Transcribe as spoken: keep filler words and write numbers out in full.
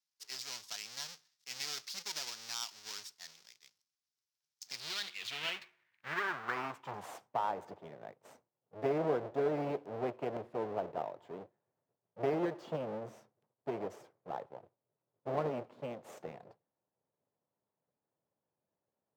Israel and fighting them, and they were people that were not worth emulating. If you're an Israelite, you were raised to despise the Canaanites. They were dirty, wicked, and filled with idolatry. They're your king's biggest rival, the one that you can't stand.